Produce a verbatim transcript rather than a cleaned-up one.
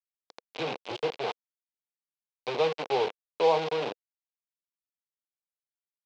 음, 그래가지고 또 한 번